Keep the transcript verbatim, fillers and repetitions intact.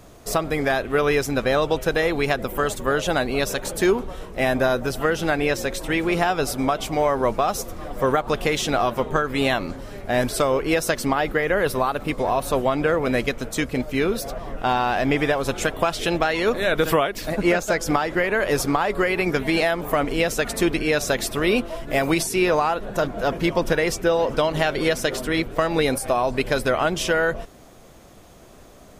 Something that really isn't available today. We had the first version on E S X two, and uh, this version on E S X three we have is much more robust for replication of a per V M. And so E S X Migrator is a lot of people also wonder when they get the two confused, uh, and maybe that was a trick question by you. Yeah, that's right. E S X Migrator is migrating the V M from E S X two to E S X three, and we see a lot of, of people today still don't have E S X three firmly installed because they're unsure.